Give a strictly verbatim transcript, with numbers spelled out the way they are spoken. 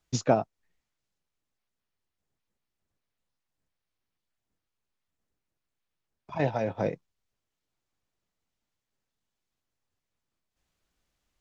ですか？はいはいはい。